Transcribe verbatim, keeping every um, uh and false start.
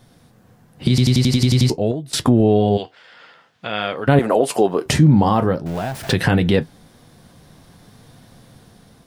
He's, he's, he's old school, uh, or not even old school, but too moderate left to kind of get